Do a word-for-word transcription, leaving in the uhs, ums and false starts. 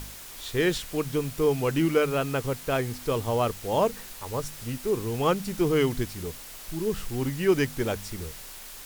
শেষ পর্যন্ত মডিউলার রান্নাঘরটা ইনস্টল হওয়ার পর আমার স্ত্রী তো রোমাঞ্চিত হয়ে উঠেছিল। পুরো স্বর্গীয় দেখতে লাগছিল!